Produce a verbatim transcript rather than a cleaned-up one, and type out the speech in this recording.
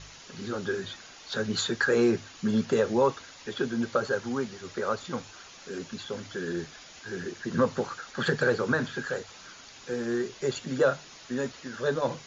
disons, de services secrets, militaires ou autres, bien sûr de ne pas avouer des opérations euh, qui sont euh, euh, évidemment pour, pour cette raison même secrètes. Euh, Est-ce qu'il y a une, vraiment